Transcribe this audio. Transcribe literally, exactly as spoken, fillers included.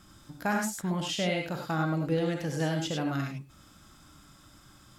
כעס כמו שככה מגבירים את הזרם של המים.